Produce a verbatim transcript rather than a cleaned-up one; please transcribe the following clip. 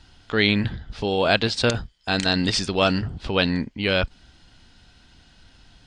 green for editor, and then this is the one for when you're